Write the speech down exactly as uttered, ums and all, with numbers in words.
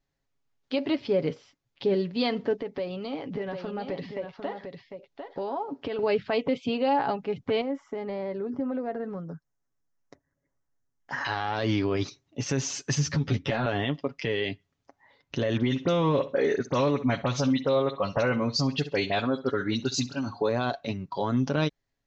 ¿Qué prefieres? ¿Que el viento te peine de una forma perfecta o que el wifi te siga aunque estés en el último lugar del mundo? Ay, güey, esa es, esa es complicada, ¿eh? Porque la, el viento, eh, todo lo que me pasa a mí, todo lo contrario. Me gusta mucho peinarme, pero el viento siempre me juega en contra.